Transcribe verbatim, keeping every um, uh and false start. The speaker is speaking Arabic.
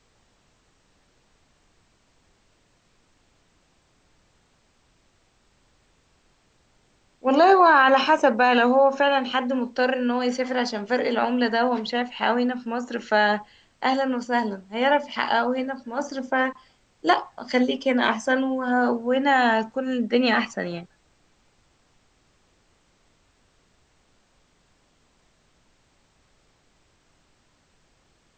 والله هو على حسب بقى، لو هو فعلا حد مضطر ان هو يسافر عشان فرق العملة ده هو مش عارف يحققه هنا في مصر، فأهلا وسهلا. هيعرف يحققه هنا في مصر فلا، خليك هنا احسن، وه- وهنا تكون الدنيا احسن يعني.